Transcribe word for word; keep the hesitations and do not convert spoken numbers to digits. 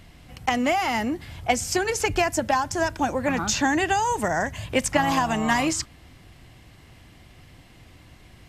And then, as soon as it gets about to that point, we're going to uh-huh. turn it over. It's going to oh. have a nice